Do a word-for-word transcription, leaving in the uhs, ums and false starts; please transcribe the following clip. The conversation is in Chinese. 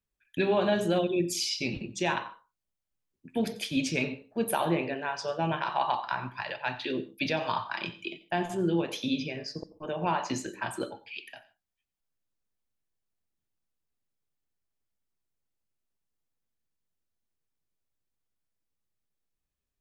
如果那时候就请假，不提前不早点跟他说，让他好好安排的话，就比较麻烦一点。但是如果提前说的话，其实他是 OK 的。